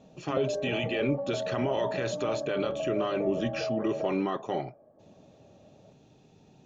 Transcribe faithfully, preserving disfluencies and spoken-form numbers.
Ebenfalls Dirigent des Kammerorchesters der Nationalen Musikschule von Mâcon.